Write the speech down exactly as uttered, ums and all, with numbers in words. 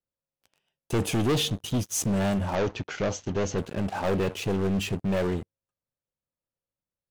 The tradition teaches men how to cross the desert and how their children should marry.